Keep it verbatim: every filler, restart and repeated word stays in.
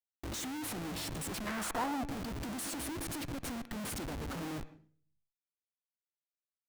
Schön für mich, dass ich meine Styling-Produkte bis zu fünfzig Prozent günstiger bekomme.